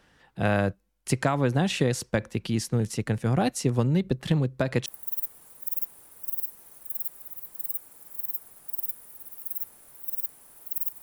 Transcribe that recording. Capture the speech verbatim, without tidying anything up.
Е, цікавий, знаєш, ще аспект, який існує в цій конфігурації, вони підтримують package.